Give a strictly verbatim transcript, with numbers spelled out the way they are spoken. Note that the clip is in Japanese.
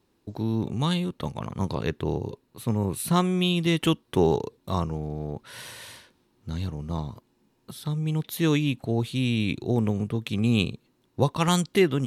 僕前言ったんかな、なんかえっとその酸味でちょっとあのなんやろうな、酸味の強いコーヒーを飲むときに分からん程度に